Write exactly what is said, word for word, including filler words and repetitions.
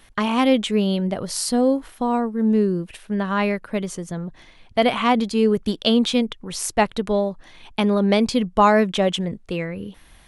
I had a dream that was so far removed from the higher criticism that it had to do with the ancient, respectable, and lamented bar of judgment theory.